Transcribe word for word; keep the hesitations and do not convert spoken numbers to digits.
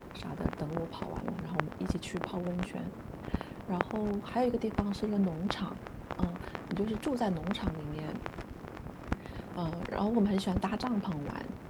啥的，等我跑完了，然后我们一起去泡温泉。然后还有一个地方是一个农场，嗯，你就是住在农场里面，嗯，然后我们很喜欢搭帐篷玩，